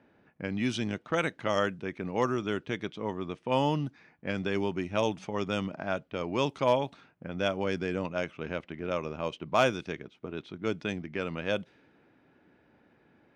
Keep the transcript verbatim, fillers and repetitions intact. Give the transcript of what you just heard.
And using a credit card, they can order their tickets over the phone, and they will be held for them at uh, will call, and that way they don't actually have to get out of the house to buy the tickets. But it's a good thing to get them ahead.